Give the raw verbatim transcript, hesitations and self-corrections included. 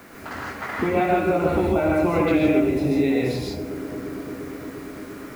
We haven't done a full band storage in two years.